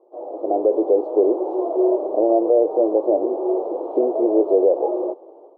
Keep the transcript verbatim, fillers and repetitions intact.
এখন আমরা ডিটেলস করি এবং আমরা এখন দেখেন তিন ত্রিভুজে যাব